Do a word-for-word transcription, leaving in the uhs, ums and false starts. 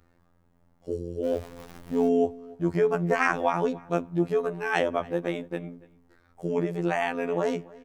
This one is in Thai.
โหยูยูคิดว่ามันยากวะเฮ้ยแบบยูคิดว่ามันง่ายอะแบบได้ไปเป็นครูที่ฟินแลนด์เลยนะเว้ย